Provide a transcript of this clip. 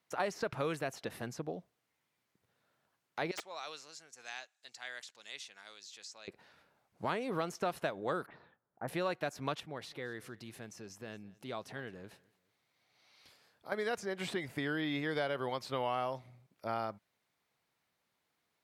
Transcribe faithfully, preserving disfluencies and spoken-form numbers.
I suppose that's defensible. I guess while I was listening to that entire explanation, I was just like, why don't you run stuff that works? I feel like that's much more scary for defenses than the alternative. I mean, that's an interesting theory. You hear that every once in a while. Uh,